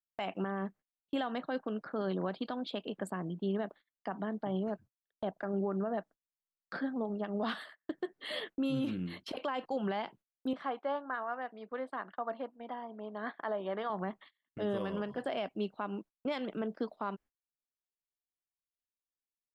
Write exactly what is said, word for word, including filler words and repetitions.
แปลกมาที่เราไม่ค่อยคุ้นเคยหรือว่าที่ต้องเช็คเอกสารดีๆแบบกลับบ้านไปแบบแอบกังวลว่าแบบเครื่องลงยังวะ มีเช็คไลน์กลุ่มแล้วมีใครแจ้งมาว่าแบบมีผู้โดยสารเข้าประเทศไม่ได้ไหมนะอะไรอย่างเงี้ยนึกออกไหมเออมันมันก็จะแอบมีความเนี่ยมันคือความ